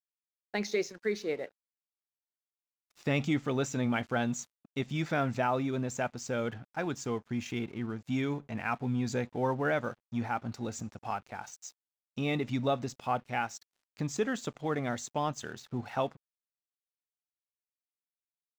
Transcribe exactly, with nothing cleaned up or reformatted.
Thanks, Jason. Appreciate it. Thank you for listening, my friends. If you found value in this episode, I would so appreciate a review in Apple Music or wherever you happen to listen to podcasts. And if you love this podcast, consider supporting our sponsors who help